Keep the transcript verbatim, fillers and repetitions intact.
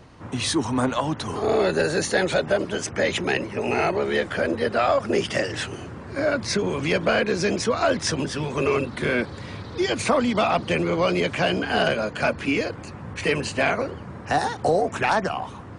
Ich suche mein Auto. Oh, das ist ein verdammtes Pech, mein Junge, aber wir können dir da auch nicht helfen. Hör zu, wir beide sind zu alt zum Suchen und äh, jetzt hau lieber ab, denn wir wollen hier keinen Ärger, kapiert? Stimmt's, Daryl? Hä? Oh, klar doch.